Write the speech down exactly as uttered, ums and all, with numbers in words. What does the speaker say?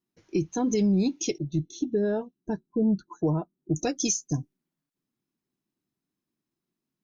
est endémique du Khyber Pakhtunkhwa au Pakistan.